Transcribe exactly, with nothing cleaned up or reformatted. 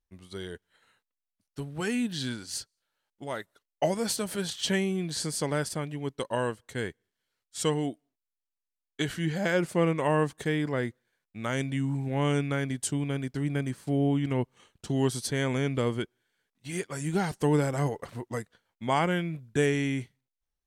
was there. The wages, like all that stuff has changed since the last time you went to R F K. So if you had fun in R F K like ninety-one, ninety-two, ninety-three, ninety-four, you know, towards the tail end of it, yeah, like you gotta throw that out. Like modern day